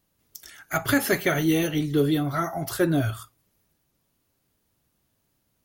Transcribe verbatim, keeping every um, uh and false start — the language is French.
Après sa carrière, il deviendra entraîneur.